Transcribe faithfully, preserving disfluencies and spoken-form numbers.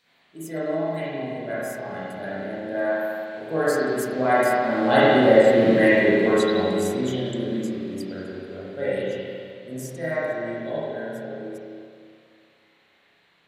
It's a long-name website, and uh, of course it is quite unlikely that you make a personal decision to visit this particular page. Instead, the authors